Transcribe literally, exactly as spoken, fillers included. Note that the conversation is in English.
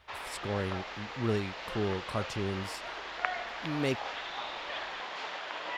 scoring really cool cartoons make